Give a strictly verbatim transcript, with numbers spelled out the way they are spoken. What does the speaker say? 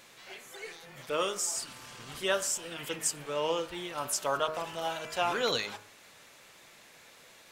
Those... He has invincibility on startup on that attack. Really?